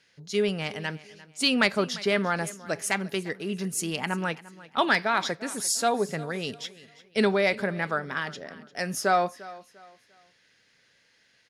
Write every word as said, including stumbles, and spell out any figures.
doing it, and I'm seeing my coach Jim run a like seven figure agency, and I'm like, oh my gosh, like this is so within reach in a way I could have never imagined. And so